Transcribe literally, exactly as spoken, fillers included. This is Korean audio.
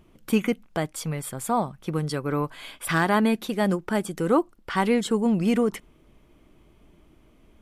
디귿 받침을 써서 기본적으로 사람의 키가 높아지도록 발을 조금 위로 드